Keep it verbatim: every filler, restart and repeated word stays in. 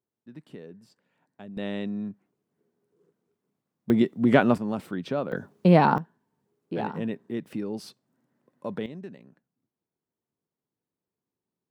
to the kids, and then we get we got nothing left for each other. Yeah, yeah, and, and it it feels abandoning.